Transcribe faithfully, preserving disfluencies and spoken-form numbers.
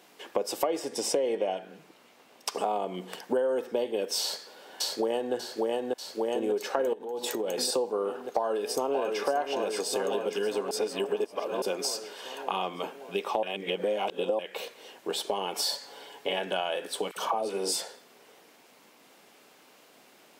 But suffice it to say that um, rare earth magnets, when when when you try to go to a silver bar, it's not an attraction necessarily, but there is a resistance. Um, they call it an anabolic response, and uh, it's what causes